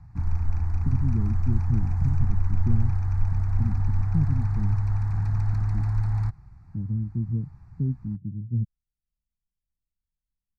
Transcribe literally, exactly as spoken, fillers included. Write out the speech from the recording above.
是不是有一些可以参考的指标，让你自己下定目标？是，那我相信这些这一集其实是很。